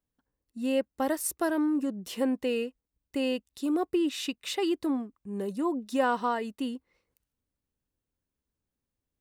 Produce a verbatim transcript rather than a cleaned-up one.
ये परस्परं युध्यन्ते ते किमपि शिक्षयितुं न योग्याः इति।